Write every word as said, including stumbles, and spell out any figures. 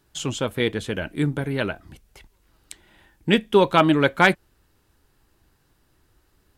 tassunsa Fede sedän ympäri ja lämmitti. Nyt tuokaa minulle kaikki